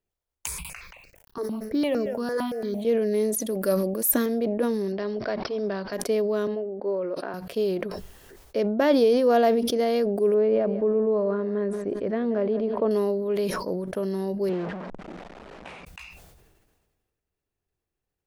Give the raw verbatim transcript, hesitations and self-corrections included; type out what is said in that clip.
Omupiira ogwa langi enjeru n'enzirugavu gusambiddwa munda mu katimba akateebwamu ggoolo akeeru. Ebbali eri walabikirayo eggulu erya bbululu ow'amazzi era nga liriko n'obule obutono obweru.